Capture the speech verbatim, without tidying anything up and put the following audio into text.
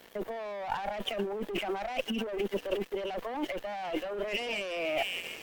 Eko arratxa mugitu xamarra, hiru alizu zerriztirelako, eta gaur ere